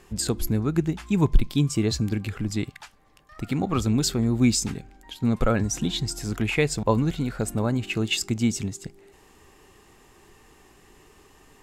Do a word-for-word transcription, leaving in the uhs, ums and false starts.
собственные выгоды и вопреки интересам других людей. Таким образом, мы с вами выяснили, что направленность личности заключается во внутренних основаниях человеческой деятельности.